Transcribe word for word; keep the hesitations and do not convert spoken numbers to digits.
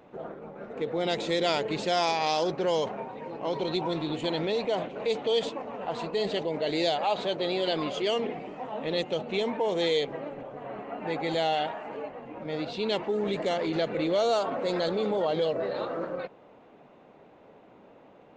que pueden acceder a quizá a otro, a otro tipo de instituciones médicas. Esto es asistencia con calidad. A S E ha tenido la misión en estos tiempos de, de que la medicina pública y la privada tenga el mismo valor.